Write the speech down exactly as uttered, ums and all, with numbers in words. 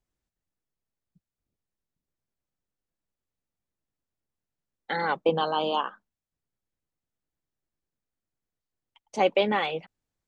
อ่าเป็นอะไรอ่ะใช้ไปไหน